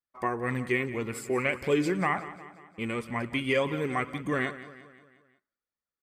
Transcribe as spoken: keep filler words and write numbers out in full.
our running game, whether Fournette plays or not. You know, it might be Yeldon, it might be Grant.